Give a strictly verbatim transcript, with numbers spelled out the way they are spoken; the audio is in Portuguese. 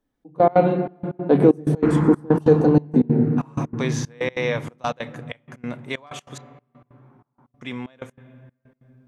colocar aqueles efeitos que o Snapchat também tira. Ah, pois é, a verdade é que, é que eu acho que a primeira